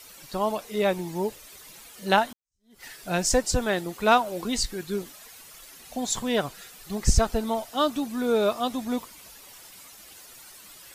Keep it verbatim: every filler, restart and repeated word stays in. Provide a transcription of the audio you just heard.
septembre et à nouveau là ici, euh, cette semaine. Donc là on risque de construire donc certainement un double un double